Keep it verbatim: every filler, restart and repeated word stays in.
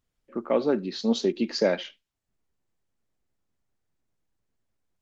por causa disso. Não sei, o que que você acha?